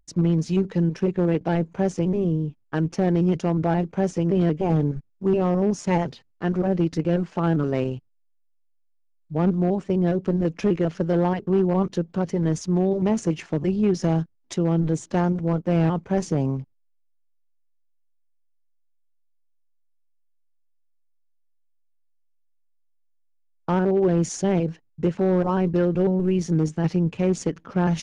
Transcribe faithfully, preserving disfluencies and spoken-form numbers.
This means you can trigger it by pressing E, and turning it on by pressing E again. We are all set, and ready to go finally. One more thing, open the trigger for the light. We want to put in a small message for the user, to understand what they are pressing. I always save, before I build. All reason is that in case it crashes,